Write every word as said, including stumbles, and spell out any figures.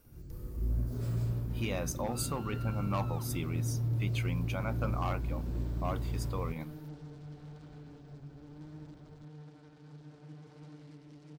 He has also written a novel series featuring Jonathan Argyll, art historian.